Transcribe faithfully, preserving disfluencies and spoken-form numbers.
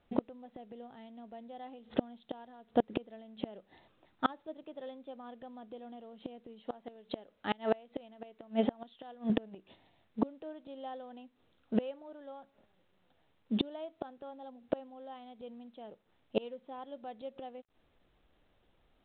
కుటుంబ సభ్యులు ఆయన్ను బంజారా హిల్స్లోని స్టార్ ఆసుపత్రికి తరలించారు. ఆసుపత్రికి తరలించే మార్గం మధ్యలోనే రోషయ్య తుదిశ్వాస విడిచారు. ఆయన వయసు ఎనభై తొమ్మిది సంవత్సరాలు ఉంటుంది. గుంటూరు జిల్లాలోని వేమూరులో జూలై పంతొమ్మిది వందల ముప్పై మూడులో ఆయన జన్మించారు. ఏడు సార్లు బడ్జెట్ ప్రవేశ